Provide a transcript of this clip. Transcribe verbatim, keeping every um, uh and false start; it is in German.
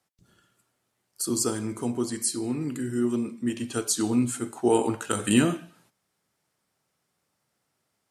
Zu seinen Kompositionen gehören Meditationen für Chor und Klavier